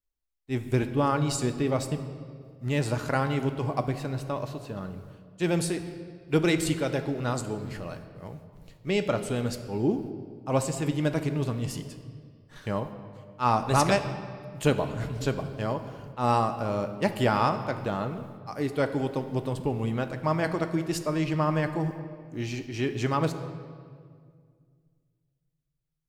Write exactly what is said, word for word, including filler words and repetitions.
ty virtuální světy vlastně mě zachrání od toho, abych se nestal asociálním. Protože vem si dobrý příklad, jako u nás dvou, Michale. Jo? My pracujeme spolu a vlastně se vidíme tak jednou za měsíc. Jo? A Dneska. máme třeba, třeba, jo? A uh, jak já, tak Dan, a i to jako o tom, o tom spolu mluvíme, tak máme jako takový ty stavy, že máme jako, že, že, že máme